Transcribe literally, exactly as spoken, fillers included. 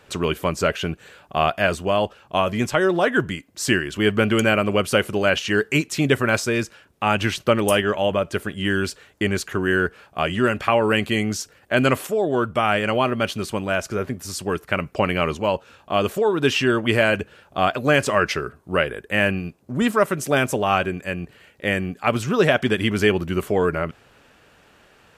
It's a really fun section uh, as well. Uh, the entire Liger Beat series. We have been doing that on the website for the last year. eighteen different essays on Jushin Thunder Liger, all about different years in his career, uh, year-end power rankings, and then a foreword by, and I wanted to mention this one last because I think this is worth kind of pointing out as well. Uh, the foreword this year, we had uh, Lance Archer write it, and we've referenced Lance a lot, and and and I was really happy that he was able to do the foreword. And I'm,